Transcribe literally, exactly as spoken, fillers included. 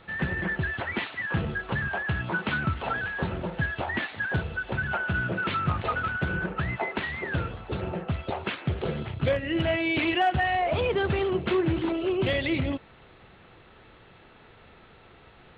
வெள்ளை இரவே